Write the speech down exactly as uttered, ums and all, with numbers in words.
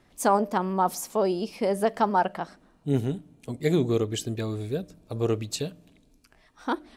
co on tam ma w swoich zakamarkach. Mhm. Jak długo robisz ten biały wywiad? Albo robicie? Aha.